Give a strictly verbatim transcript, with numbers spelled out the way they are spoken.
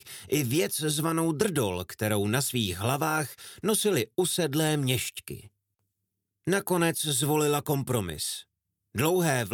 i věc zvanou drdol, kterou na svých hlavách nosili usedlé měšťky. Nakonec zvolila kompromis. Dlouhé